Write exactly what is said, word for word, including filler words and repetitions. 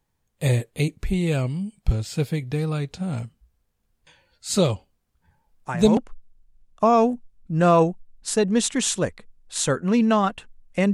at eight p.m. Pacific Daylight Time. So, I the hope. Oh, no, said Mister Slick. Certainly not.